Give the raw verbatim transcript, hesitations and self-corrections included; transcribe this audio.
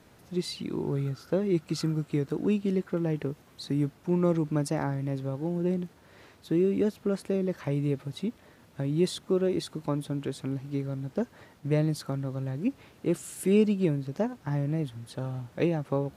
रिसिओएस त एक किसिमको के हो त विक इलेक्ट्रोलाइट हो। सो यो पूर्ण रूपमा चाहिँ आयोनाइज भएको हुँदैन। सो यो एच प्लसले यसले खाइदिएपछि यसको र यसको कन्सन्ट्रेसनलाई के गर्न त ब्यालेन्स गर्नको लागि ए फेरि के हुन्छ त आयोनाइज हुन्छ है। अब